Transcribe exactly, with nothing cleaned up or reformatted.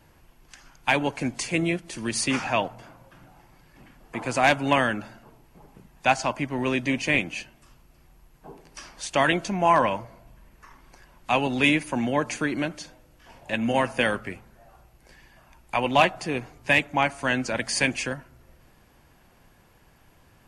I will continue to receive help because I have learned that's how people really do change. Starting tomorrow, I will leave for more treatment and more therapy. I would like to thank my friends at Accenture